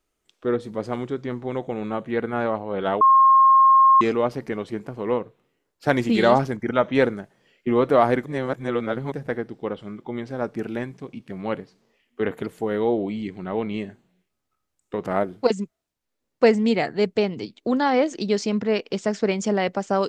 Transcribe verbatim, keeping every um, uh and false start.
Pero si pasa mucho tiempo uno con una pierna debajo del agua, el hielo hace que no sientas dolor. O sea, ni siquiera vas a Sí, sentir la pierna. Y luego te vas a ir con neuronales hasta que tu corazón comienza a latir lento y te mueres. Pero es que el fuego, uy, es una agonía. Total. pues Pues mira, depende. Una vez, y yo siempre esta experiencia la he pasado